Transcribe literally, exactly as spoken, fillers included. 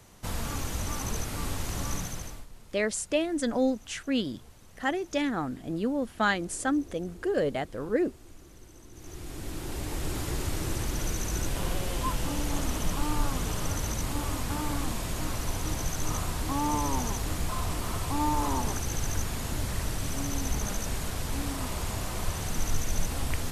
There stands an old tree. Cut it down, and you will find something good at the root.